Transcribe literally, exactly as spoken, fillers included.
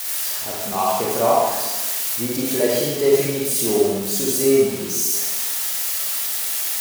hat nachgefragt, wie die Flächendefinition zu sehen ist.